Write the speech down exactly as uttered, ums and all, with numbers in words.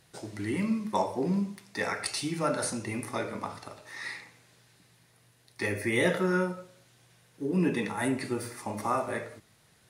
Problem, warum der Aktiver das in dem Fall gemacht hat. Der wäre ohne den Eingriff vom Fahrwerk